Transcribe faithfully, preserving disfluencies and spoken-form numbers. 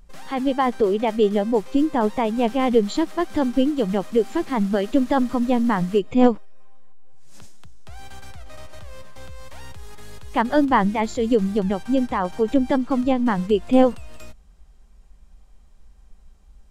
hai mươi ba tuổi đã bị lỡ một chuyến tàu tại nhà ga đường sắt Bắc Thâm Quyến giọng đọc được phát hành bởi Trung tâm Không gian mạng Viettel. Cảm ơn bạn đã sử dụng giọng đọc nhân tạo của Trung tâm Không gian mạng Viettel.